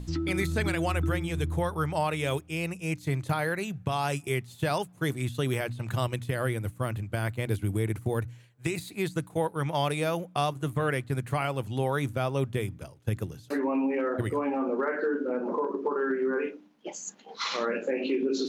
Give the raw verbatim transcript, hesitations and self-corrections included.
In this segment, I want to bring you the courtroom audio in its entirety by itself. Previously, we had some commentary on the front and back end as we waited for it. This is the courtroom audio of the verdict in the trial of Lori Vallow Daybell. Take a listen. Everyone, we are we going go. on the record. I'm the court reporter. Are you ready? Yes. All right, thank you. This is